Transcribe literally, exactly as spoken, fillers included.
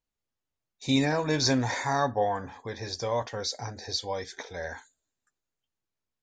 He now lives in Harborne with his daughters and his wife Claire.